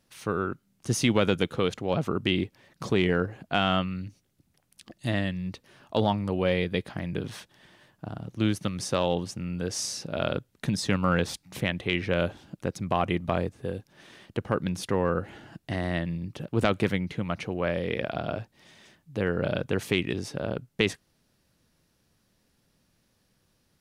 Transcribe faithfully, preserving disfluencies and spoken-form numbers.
for to see whether the coast will ever be clear. Um, and along the way, they kind of uh, lose themselves in this uh, consumerist fantasia that's embodied by the department store. And without giving too much away, uh, their uh, their fate is uh, basically